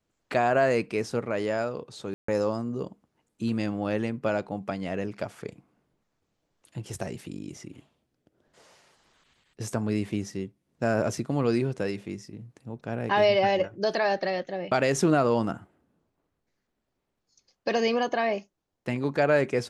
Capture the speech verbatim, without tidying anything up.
Cara de queso rallado, soy redondo y me muelen para acompañar el café. Aquí está difícil. Está muy difícil. O sea, así como lo dijo, está difícil. Tengo cara de A queso ver, a ver, rallado. de otra vez, otra vez, otra vez. Parece una dona. Pero dímelo otra vez. Tengo cara de queso